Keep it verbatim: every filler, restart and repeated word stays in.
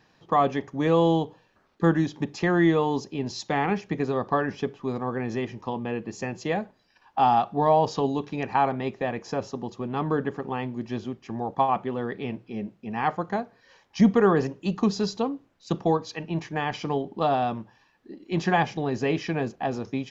project will produce materials in Spanish because of our partnerships with an organization called Metadecencia. Uh, we're also looking at how to make that accessible to a number of different languages which are more popular in, in, in Africa. Jupyter as an ecosystem supports an international um, internationalization as, as a feature.